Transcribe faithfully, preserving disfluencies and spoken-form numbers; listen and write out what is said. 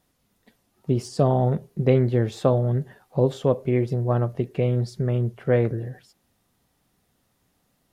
The song "Danger Zone" also appears in one of the game's main trailers.